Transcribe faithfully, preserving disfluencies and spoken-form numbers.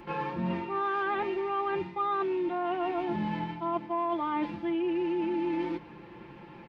I'm growing fonder of all I see.